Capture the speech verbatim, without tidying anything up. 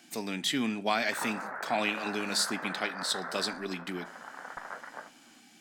the Loon two, and why I think calling it a Loon a Sleeping Titan Soul doesn't really do it